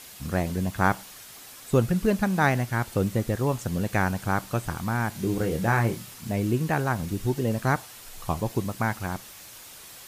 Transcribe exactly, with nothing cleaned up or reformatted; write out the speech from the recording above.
แรงด้วยนะครับส่วนเพื่อนๆท่านใดนะครับสนใจจะร่วมสนับสนุนรายการนะครับก็สามารถดูรายละเอียดได้ในลิงก์ด้านล่างของ ยูทูบ ไปเลยนะครับขอบพระคุณมากๆครับ